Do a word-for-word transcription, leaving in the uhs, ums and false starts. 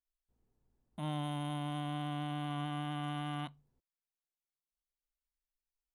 うーん